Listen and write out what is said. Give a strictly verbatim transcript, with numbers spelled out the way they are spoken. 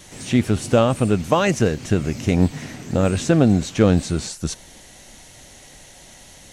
Chief of Staff and Advisor to the King, Naira Simmons, joins us this